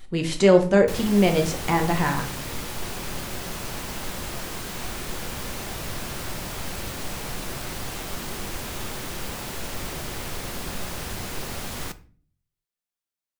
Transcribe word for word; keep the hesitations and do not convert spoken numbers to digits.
We've still thirteen minutes and a half.